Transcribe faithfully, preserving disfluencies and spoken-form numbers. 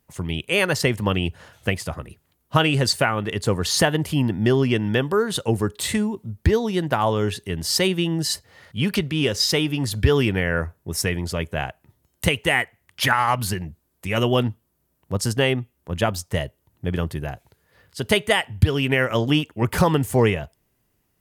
for me, and I saved money thanks to Honey. Honey has found its over seventeen million members, over two billion dollars in savings. You could be a savings billionaire with savings like that. Take that, Jobs, and the other one. What's his name? Well, Jobs is dead. Maybe don't do that. So take that, billionaire elite. We're coming for you.